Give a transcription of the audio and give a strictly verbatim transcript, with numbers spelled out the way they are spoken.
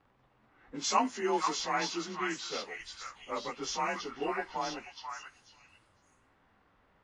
In some fields, the science is indeed settled, uh, but the science of global climate